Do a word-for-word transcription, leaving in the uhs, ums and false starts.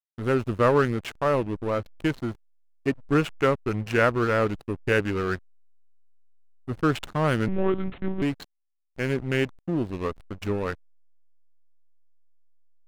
Instead of devouring the child with last kisses, it brisked up and jabbered out its vocabulary. The first time in more than two weeks, and it made fools of us for joy.